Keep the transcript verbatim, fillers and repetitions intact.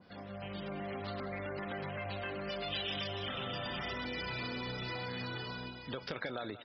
Doctor Kalali,